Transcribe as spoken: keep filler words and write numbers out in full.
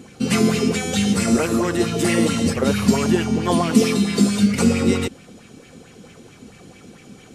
Проходит день, проходит ночь.